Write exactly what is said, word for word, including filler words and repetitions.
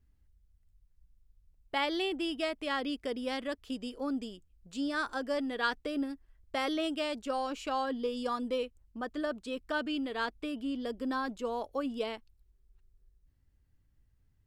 पैह्‌लें दी गै त्यारी करियै रक्खी दी होंदी जि'यां अगर नराते न पैह्‌लें गै जौ शौ लेई औंदे मतलब जेह्का बी नराते गी लग्गना जौ होइयै